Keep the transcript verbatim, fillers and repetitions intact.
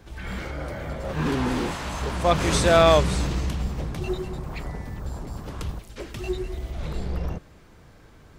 Go fuck yourselves.